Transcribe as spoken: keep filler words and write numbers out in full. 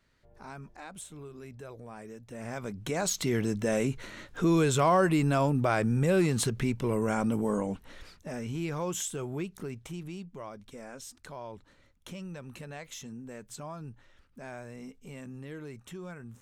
I'm absolutely delighted to have a guest here today who is already known by millions of people around the world. Uh, he hosts a weekly T V broadcast called Kingdom Connection that's on uh, in nearly two hundred